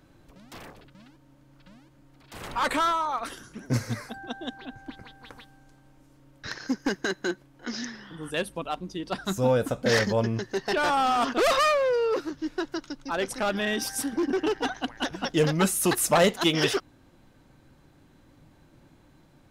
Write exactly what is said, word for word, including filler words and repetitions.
阿卡！Unser Selbstmordattentäter. So, jetzt habt ihr gewonnen. Ja! Alex kann nichts. Ihr müsst zu zweit gegen mich.